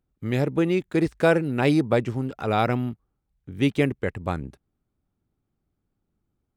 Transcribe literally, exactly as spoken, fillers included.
مہربٲنی کٔرِتھ کر نَیہِ بجہِ ہُنٛد الارام ویٖکٮ۪نٛڈ پٮ۪ٹھٕ بنٛد۔